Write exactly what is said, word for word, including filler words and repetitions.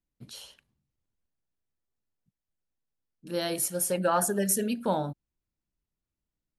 Vê aí se você gosta, daí você me conta.